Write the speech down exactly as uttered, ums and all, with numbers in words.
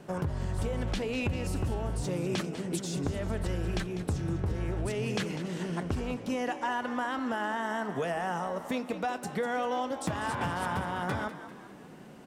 Getting paid is a forte, each and every day to play away. I can't get her out of my mind. Well, I think about the girl all the time.